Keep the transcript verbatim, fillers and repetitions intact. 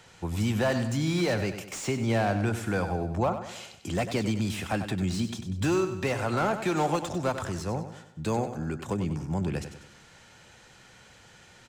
Vivaldi avec Xenia Lefleur-Aubois et l'Académie für Alte Musik de Berlin que l'on retrouve à présent dans le premier mouvement de la